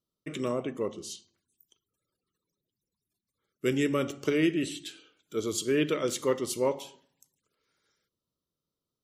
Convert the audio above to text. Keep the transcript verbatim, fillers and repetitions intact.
Gnade Gottes. Wenn jemand predigt, dass es rede als Gottes Wort,